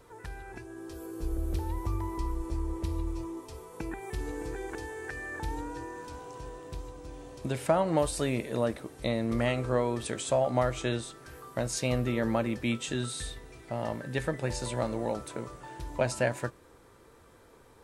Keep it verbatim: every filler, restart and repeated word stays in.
They're found mostly like in mangroves or salt marshes, around sandy or muddy beaches, um, different places around the world too. West Africa.